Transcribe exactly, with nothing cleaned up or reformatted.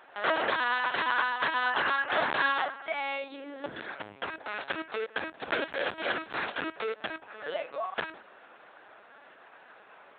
How dare you? Let go.